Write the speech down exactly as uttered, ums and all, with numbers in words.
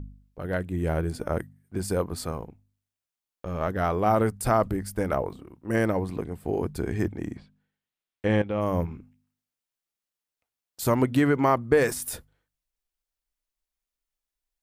I gotta give y'all this uh, this episode. Uh, I got a lot of topics that I was, man, I was looking forward to hitting these. And um, so I'm gonna give it my best.